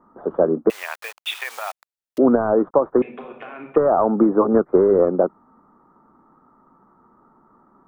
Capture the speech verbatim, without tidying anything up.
sociali impegnate, ci sembra una risposta importante a un bisogno che è andato